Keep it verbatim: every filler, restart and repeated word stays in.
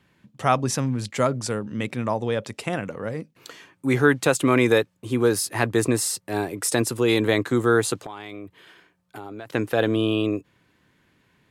Probably some of his drugs are making it all the way up to Canada, right? We heard testimony that he was had business uh, extensively in Vancouver supplying uh, methamphetamine.